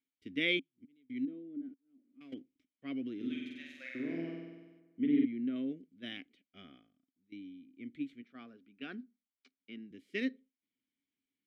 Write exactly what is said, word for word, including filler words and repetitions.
today, many of you know, and I'll probably allude to this later on, many of you know that uh, the impeachment trial has begun in the Senate.